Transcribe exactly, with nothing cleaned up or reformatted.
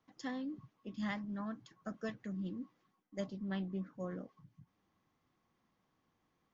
At that time it had not occurred to him that it might be hollow.